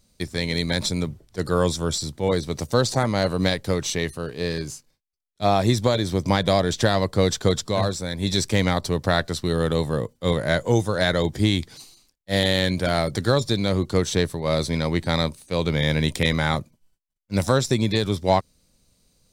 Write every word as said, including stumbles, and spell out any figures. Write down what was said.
thing, and he mentioned the, the girls versus boys. But the first time I ever met Coach Schaefer is uh, he's buddies with my daughter's travel coach, Coach Garza, and he just came out to a practice we were at over over at, over at O P. And uh, the girls didn't know who Coach Schaefer was. You know, we kind of filled him in, and he came out. And the first thing he did was walk